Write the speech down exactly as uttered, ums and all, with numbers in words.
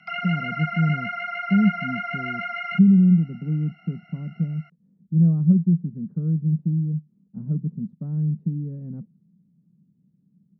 Scott, I just want to thank you for tuning into the Blue Ridge Church podcast. You know, I hope this is encouraging to you. I hope it's inspiring to you, and I